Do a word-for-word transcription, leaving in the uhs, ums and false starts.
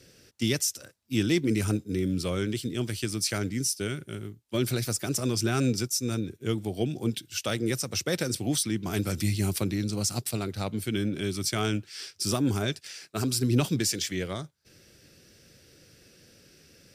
die jetzt ihr Leben in die Hand nehmen sollen, nicht in irgendwelche sozialen Dienste, äh, wollen vielleicht was ganz anderes lernen, sitzen dann irgendwo rum und steigen jetzt aber später ins Berufsleben ein, weil wir ja von denen sowas abverlangt haben für den äh, sozialen Zusammenhalt. Dann haben sie es nämlich noch ein bisschen schwerer.